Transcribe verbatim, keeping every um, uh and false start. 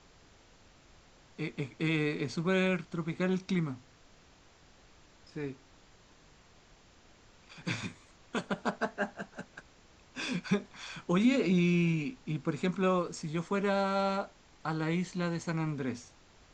Eh, eh, eh, es súper tropical el clima. Sí. Oye, y, y por ejemplo, si yo fuera a la isla de San Andrés,